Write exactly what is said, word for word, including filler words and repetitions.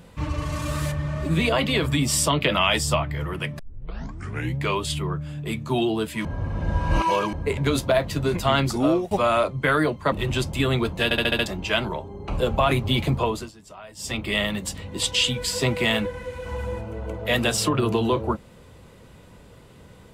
The idea of the sunken eye socket, or the ghost, or a ghoul, if you will, it goes back to the times of uh, burial prep and just dealing with dead in general. The body decomposes, its eyes sink in, its, its cheeks sink in, and that's sort of the look we're